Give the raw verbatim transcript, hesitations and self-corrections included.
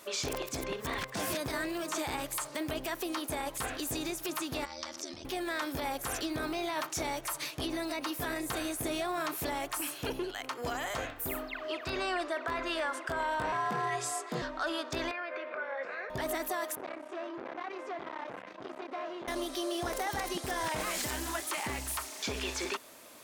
We should get to the max. If you're done with your ex, then break off any text. You see this pretty girl, love to make a man vex. You know me love checks. You don't got the fans, so you say you want flex. Like what? You dealing with the body, of course. Oh, you dealing with the boss. Better talk sense, saying that is your life. He said that he love me, give me whatever the cost. If you're done with your ex, check it to the